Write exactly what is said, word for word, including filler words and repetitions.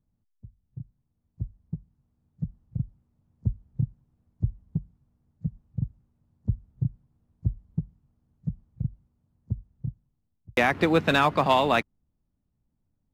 React it with an alcohol like